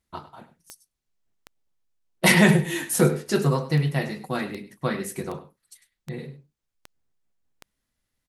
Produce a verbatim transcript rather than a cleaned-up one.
あ、あります。そう、ちょっと乗ってみたいで怖いで、怖いですけど。えー